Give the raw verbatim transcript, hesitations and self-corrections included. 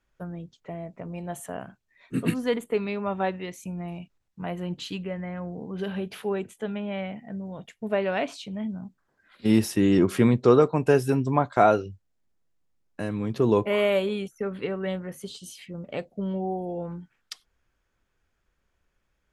também, que tá também nessa... Todos eles têm meio uma vibe, assim, né? Mais antiga, né? O The Hateful Eight também é, é no, tipo, Velho Oeste, né? Não. Isso, e o filme todo acontece dentro de uma casa. É muito louco. É isso, eu, eu lembro, assisti esse filme. É com o...